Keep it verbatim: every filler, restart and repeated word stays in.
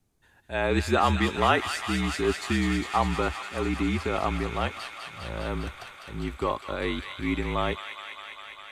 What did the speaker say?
Uh, this is the ambient lights. These are two amber L E Ds, uh, ambient lights, um, and you've got a reading light